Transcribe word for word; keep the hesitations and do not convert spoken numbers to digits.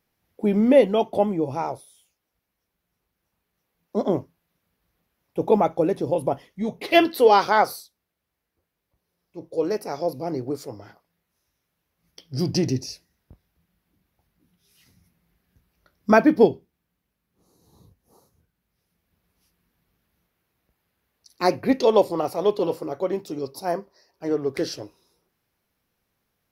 Queen May not come your house uh-uh. to come and collect your husband. You came to her house to collect her husband away from her. You did it. My people, I greet all of us and not all of us according to your time and your location.